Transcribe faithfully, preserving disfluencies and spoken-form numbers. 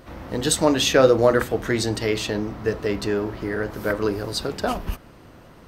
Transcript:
and just wanted to show the wonderful presentation that they do here at the Beverly Hills Hotel.